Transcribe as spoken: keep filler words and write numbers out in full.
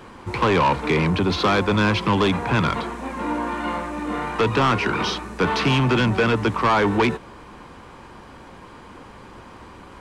Playoff game to decide the National League pennant. The Dodgers, the team that invented the cry, wait